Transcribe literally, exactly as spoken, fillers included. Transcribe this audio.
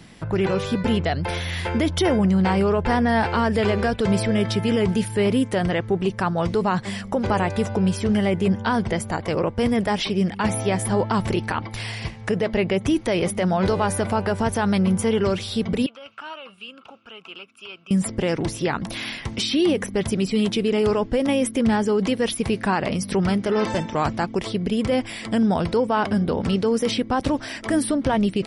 hibride. De ce Uniunea Europeană a delegat o misiune civilă diferită în Republica Moldova, comparativ cu misiunile din alte state europene, dar și din Asia sau Africa? Cât de pregătită este Moldova să facă față amenințărilor hibride care vin cu predilecție dinspre Rusia? Și experții misiunii civile europene estimează o diversificare a instrumentelor pentru atacuri hibride în Moldova în două mii douăzeci și patru, când sunt planificate